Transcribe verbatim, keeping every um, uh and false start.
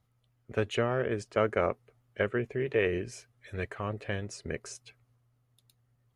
The jar is dug up every three days and the contents mixed.